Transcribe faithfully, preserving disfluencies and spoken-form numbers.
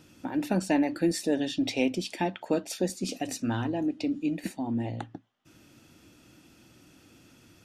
Am Anfang seiner künstlerischen Tätigkeit kurzfristig als Maler mit dem Informel.